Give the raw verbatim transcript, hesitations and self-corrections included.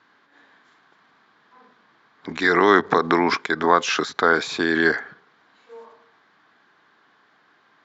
герои подружки двадцать шестая серия